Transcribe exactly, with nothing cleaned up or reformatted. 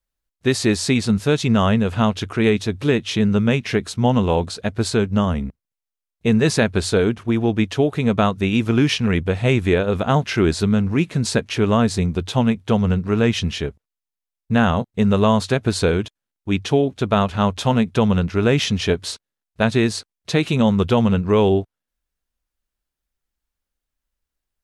This is Season thirty-nine of How to Create a Glitch in the Matrix Monologues, Episode nine. In this episode we will be talking about the evolutionary behavior of altruism and reconceptualizing the tonic-dominant relationship. Now, in the last episode, we talked about how tonic-dominant relationships, that is, taking on the dominant role,